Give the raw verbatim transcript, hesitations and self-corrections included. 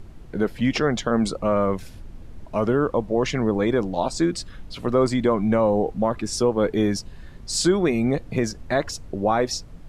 the future in terms of other abortion-related lawsuits. So for those of you who don't know, Marcus Silva is suing his ex-wife's